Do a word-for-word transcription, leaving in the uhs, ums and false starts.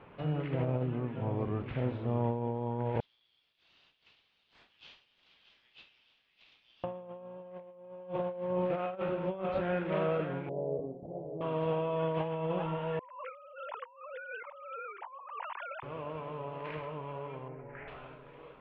المرتضى